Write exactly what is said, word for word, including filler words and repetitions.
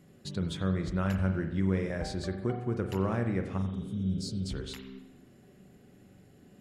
Systems Hermes nine hundred U A S is equipped with a variety of hot and sensors.